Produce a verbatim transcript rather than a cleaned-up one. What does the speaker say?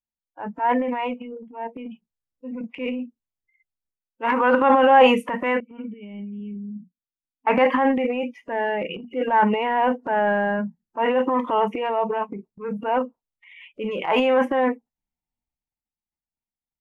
اتعلم عادي وتبعتلي. اوكي. الواحد برضه فاهمة اللي هو يستفاد برضه يعني حاجات هاند ميد فانت اللي عاملاها ف بعدين مثلا خلاصيها بقى براحتك بالظبط. يعني اي مثلا